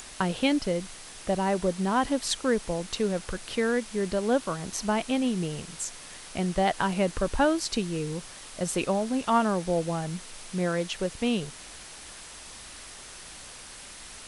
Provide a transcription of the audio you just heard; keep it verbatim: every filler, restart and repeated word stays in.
I hinted that I would not have scrupled to have procured your deliverance by any means, and that I had proposed to you, as the only honorable one, marriage with me.